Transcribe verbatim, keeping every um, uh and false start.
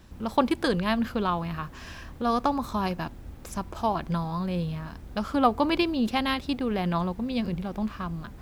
แล้วคนที่ตื่นง่ายมันคือเราไงคะเราก็ต้องมาคอยแบบซัพพอร์ตน้องอะไรอย่างเงี้ยแล้วคือเราก็ไม่ได้มีแค่หน้าที่ดูแลน้องเราก็มีอย่างอื่นที่เราต้องทำอ่ะ